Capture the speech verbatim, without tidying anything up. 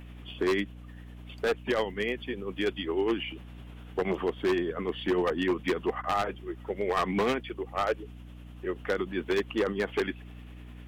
Sei, especialmente no dia de hoje, como você anunciou aí o dia do rádio, e como um amante do rádio, eu quero dizer que a minha felicidade